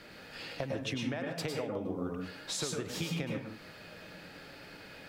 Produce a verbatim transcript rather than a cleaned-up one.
and that you meditate on the Word so that He can